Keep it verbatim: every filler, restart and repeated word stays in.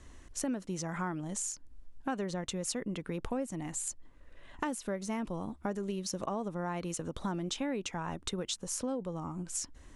Some of these are harmless, others are to a certain degree poisonous, as for example are the leaves of all the varieties of the plum and cherry tribe to which the sloe belongs.